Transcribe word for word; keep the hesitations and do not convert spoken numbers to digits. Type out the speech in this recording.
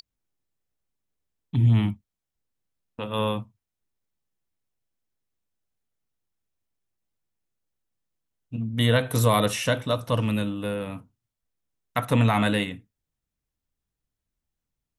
مهم. اه. بيركزوا على الشكل اكتر من ال اكتر من العملية.